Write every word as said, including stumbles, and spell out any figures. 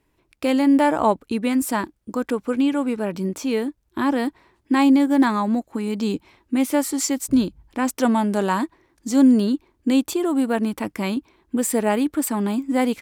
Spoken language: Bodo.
केलेन्डार अफ इभेन्ट्सआ गथ'फोरनि रबिबार दिन्थियो आरो नायनो गोनाङाव मख'यो दि मेसाचुसेट्सनि राष्ट्रमंडलआ जुननि नैथि रबिबारनि थाखाय बोसोरारि फोसावनाय जारि